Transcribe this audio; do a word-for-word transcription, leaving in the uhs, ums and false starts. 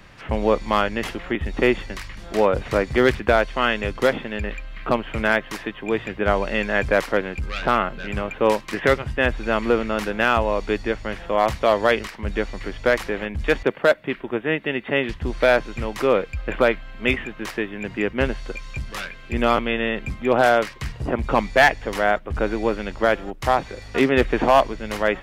from what my initial presentation was. Like, Get Rich or Die Trying, the aggression in it comes from the actual situations that I was in at that present time, you know. So the circumstances that I'm living under now are a bit different, so I'll start writing from a different perspective. And just to prep people, because anything that changes too fast is no good. It's like Mace's decision to be a minister. Right. You know what I mean? And you'll have him come back to rap because it wasn't a gradual process. Even if his heart was in the right